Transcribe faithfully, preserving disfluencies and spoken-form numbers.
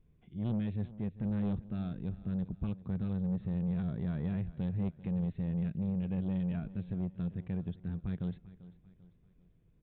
ilmeisesti, että nämä johtaa, johtaa niin kuin palkkojen alenemiseen ja, ja, ja ehtojen heikkenemiseen ja niin edelleen. Ja tässä viittaan erityisesti tähän paikallis-